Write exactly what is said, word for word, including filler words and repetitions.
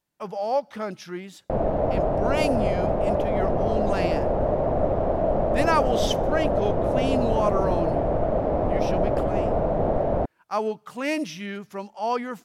of all countries and bring you into your own land. Then I will sprinkle clean water on you. You shall be clean. I will cleanse you from all your